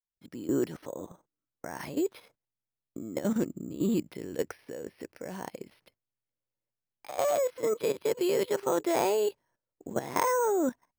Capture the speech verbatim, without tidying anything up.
Beautiful, right? No need to look so surprised. Isn't it a beautiful day? Well,